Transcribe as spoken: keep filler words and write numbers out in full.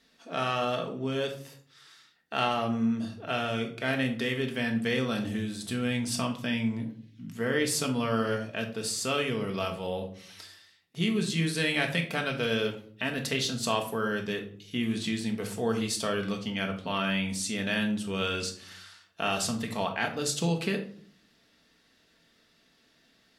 uh, with um, a guy named David Van Valen, who's doing something very similar at the cellular level. He was using, I think, kind of the annotation software that he was using before he started looking at applying C N Ns was uh, something called Atlas Toolkit.